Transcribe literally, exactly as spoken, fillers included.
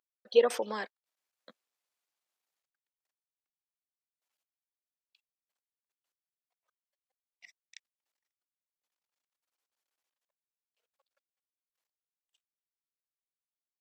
quiero fumar.